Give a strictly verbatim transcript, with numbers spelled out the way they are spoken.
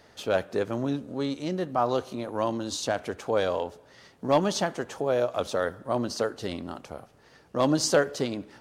perspective. And we, we ended by looking at Romans chapter twelve. Romans chapter twelve, I'm sorry, Romans thirteen, not twelve. Romans thirteen